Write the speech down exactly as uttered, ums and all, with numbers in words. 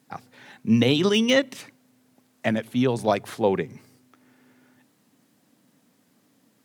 Nailing it, and it feels like floating.